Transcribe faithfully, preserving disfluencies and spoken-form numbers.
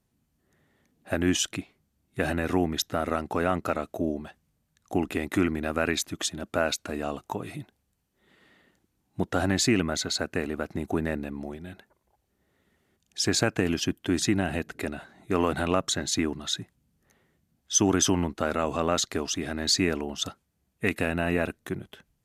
Hän yski, ja hänen ruumistaan rankoi ankara kuume, kulkien kylminä väristyksinä päästä jalkoihin. Mutta hänen silmänsä säteilivät niin kuin ennenmuinen. Se säteily syttyi sinä hetkenä, jolloin hän lapsen siunasi. Suuri sunnuntairauha laskeusi hänen sieluunsa, eikä enää järkkynyt.